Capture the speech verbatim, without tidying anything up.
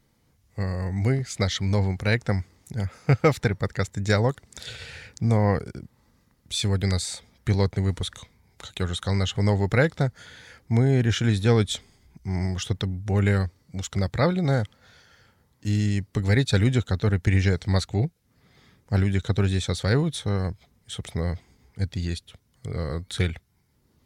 Мы с нашим новым проектом, авторы подкаста «Диалог». Но сегодня у нас пилотный выпуск, как я уже сказал, нашего нового проекта. Мы решили сделать что-то более узконаправленное и поговорить о людях, которые переезжают в Москву, о людях, которые здесь осваиваются. И, собственно, это и есть цель